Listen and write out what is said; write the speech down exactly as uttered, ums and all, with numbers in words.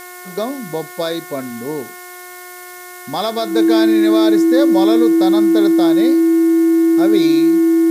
బొప్పాయి పండు. మలబద్ధకాన్ని నివారిస్తే మొలలు తనంతట తానే అవి